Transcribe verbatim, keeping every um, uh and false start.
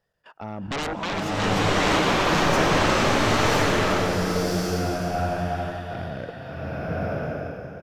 Um, but I'm honestly